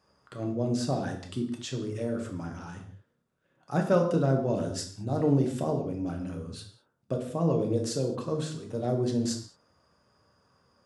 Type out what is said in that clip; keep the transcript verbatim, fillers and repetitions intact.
on one side to keep the chilly air from my eye. I felt that I was not only following my nose, but following it so closely that I was in